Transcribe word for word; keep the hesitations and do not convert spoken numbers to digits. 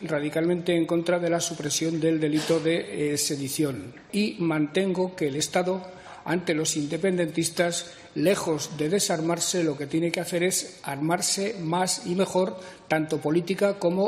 radicalmente en contra de la supresión del delito de eh, sedición y mantengo que el Estado, ante los independentistas, lejos de desarmarse, lo que tiene que hacer es armarse más y mejor, tanto política como